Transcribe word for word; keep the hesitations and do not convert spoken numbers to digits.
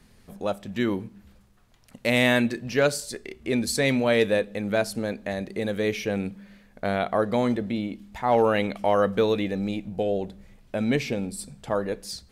left to do. And just in the same way that investment and innovation uh, are going to be powering our ability to meet bold emissions targets,